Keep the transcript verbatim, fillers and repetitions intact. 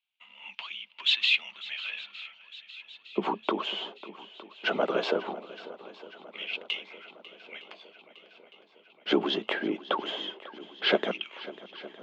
ont pris possession de mes rêves. Vous tous, je m'adresse à vous. Mes victimes, mes bourreaux. Je vous ai tués tous, chacun de vous.